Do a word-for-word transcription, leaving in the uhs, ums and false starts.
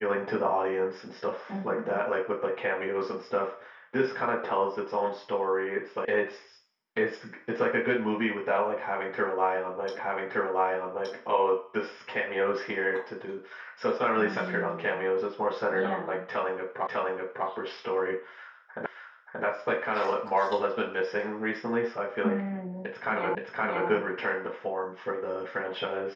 appealing to the audience and stuff like Hmm. that, like with like cameos and stuff. This kind of tells its own story. It's like it's it's it's like a good movie without like having to rely on like, oh, this cameo's here to do. So it's not really centered on Mm, cameos. It's more centered on yeah. like telling a proper story. And that's like kind of what Marvel has been missing recently. So I feel like Mm, it's kind of a yeah. good return to form for the franchise.